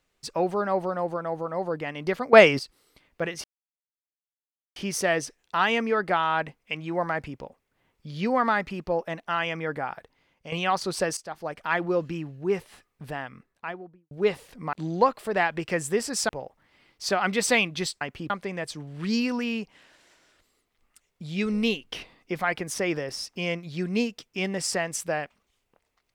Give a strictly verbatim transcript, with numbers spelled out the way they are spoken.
over and over and over and over and over again in different ways, but it's he says, I am your God and you are my people. You are my people and I am your God. And he also says stuff like, I will be with them. I will be with my... Look for that because this is simple. So I'm just saying, just my people, something that's really unique, if I can say this, in unique in the sense that